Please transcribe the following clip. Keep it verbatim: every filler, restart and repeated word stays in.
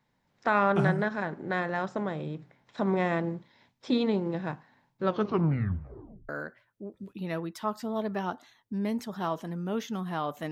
ตอนนั้นนะอ่ะคะนานแล้วสมัยทำงานที่หนึ่งอะค่ะแล้วก็จะมี you know, we talked a lot about mental health and emotional health and